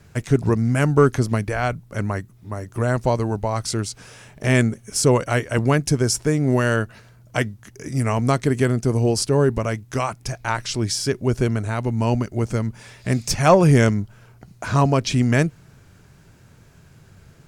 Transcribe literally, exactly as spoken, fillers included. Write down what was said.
I could remember because my dad and my, my grandfather were boxers. And so I, I went to this thing where I, you know, I'm not going to get into the whole story, but I got to actually sit with him and have a moment with him and tell him how much he meant